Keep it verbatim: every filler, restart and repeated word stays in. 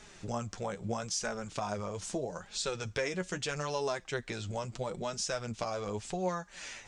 one point one seven five zero four. So the beta for General Electric is one point one seven five zero four,